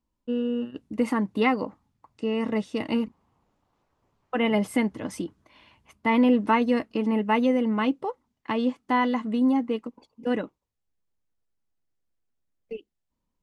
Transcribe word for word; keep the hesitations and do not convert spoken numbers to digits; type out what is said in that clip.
de Santiago, que es región, es por el, el centro, sí. Está en el valle, en el Valle del Maipo, ahí están las viñas de Conchitoro. Sí.